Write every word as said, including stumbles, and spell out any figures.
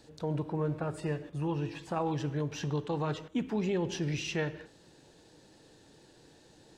tą dokumentację złożyć w całość, żeby ją przygotować i później oczywiście